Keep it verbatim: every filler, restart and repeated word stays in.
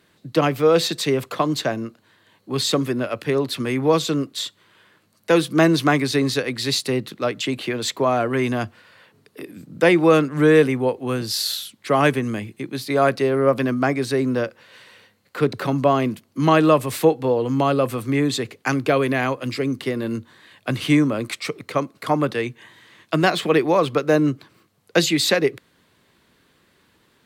diversity of content was something that appealed to me. It wasn't those men's magazines that existed, like G Q and Esquire, Arena, they weren't really what was driving me. It was the idea of having a magazine that could combine my love of football and my love of music and going out and drinking and, and humour and com- comedy. And that's what it was. But then, as you said, it